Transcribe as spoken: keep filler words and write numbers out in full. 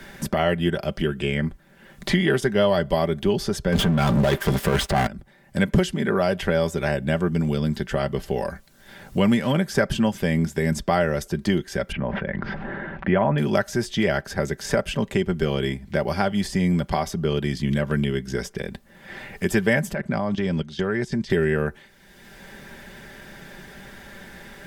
inspired you to up your game? Two years ago, I bought a dual suspension mountain bike for the first time, and it pushed me to ride trails that I had never been willing to try before. When we own exceptional things, they inspire us to do exceptional things. The all-new Lexus G X has exceptional capability that will have you seeing the possibilities you never knew existed. Its advanced technology and luxurious interior